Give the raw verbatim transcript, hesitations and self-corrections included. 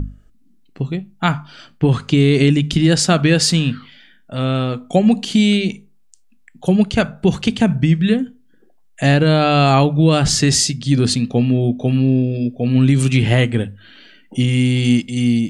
Por quê? Ah, porque ele queria saber, assim, uh, como que... Como que a, por que que a Bíblia era algo a ser seguido, assim, como, como, como um livro de regra. E,